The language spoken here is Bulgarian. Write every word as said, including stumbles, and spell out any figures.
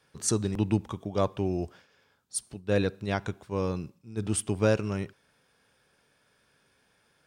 съдени до дупка, когато споделят някаква недостоверна